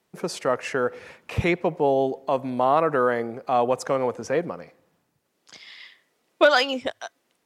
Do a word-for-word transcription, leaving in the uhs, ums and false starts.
infrastructure capable of monitoring uh, what's going on with this aid money? Well, I,